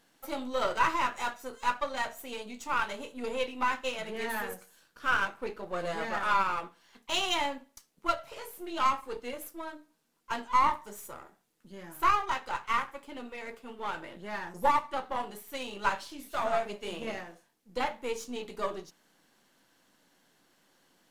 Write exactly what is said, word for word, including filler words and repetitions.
him, look, I have epilepsy, and you trying to hit, you're hitting my head against yes. this concrete or whatever. Yeah. Um, and what pissed me off with this one, an officer. Yeah. Sound like an African American woman. Yes. Walked up on the scene like she saw everything. Yes. That bitch need to go to jail.